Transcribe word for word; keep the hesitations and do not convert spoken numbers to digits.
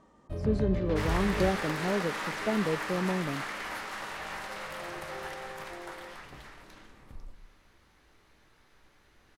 Susan drew a long breath and held it suspended for a moment.